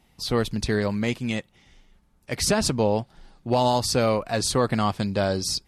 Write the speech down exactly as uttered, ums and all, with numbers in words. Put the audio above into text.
source material, making it accessible while also, as Sorkin often does,